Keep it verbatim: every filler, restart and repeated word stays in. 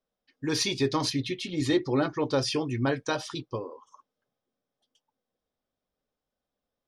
Le site est ensuite utilisé pour l'implantation du Malta Freeport.